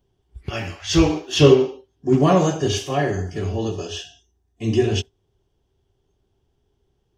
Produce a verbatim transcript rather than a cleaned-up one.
I know. So, so we want to let this fire get a hold of us and get us